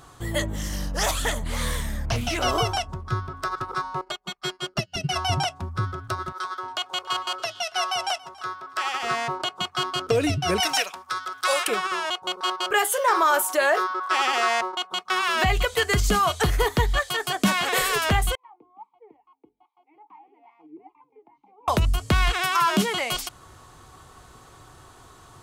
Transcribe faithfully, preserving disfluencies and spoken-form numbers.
అయ్యో తోలి వెల్కమ్ చేయరా okay Prasanna master welcome to the show അങ്ങനെ